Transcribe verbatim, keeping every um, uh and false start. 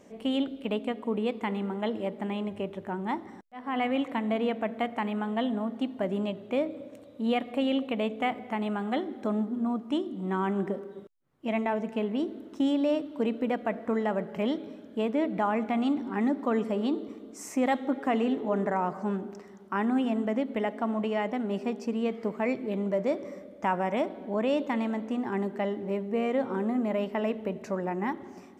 கீழ் கிடைக்கக்கூடிய தனிமங்கள் எத்தனைன்னு கேட்டிருக்காங்க. உலக அளவில் கண்டறியப்பட்ட தனிமங்கள் நூற்றி பதினெட்டு, இயற்கையில் கிடைத்த தனிமங்கள் தொண்ணூற்றி நான்கு. இரண்டாவது கேள்வி, கீழே குறிப்பிடப்பட்டுள்ளவற்றில் எது டால்டனின் அணு கொள்கையின் சிறப்புகளில் ஒன்றாகும்? அணு என்பது பிளக்க முடியாத மிகச்சிறிய துகள் என்பது தவறு. ஒரே தனிமத்தின் அணுக்கள் வெவ்வேறு அணு நிறைகளை பெற்றுள்ளன.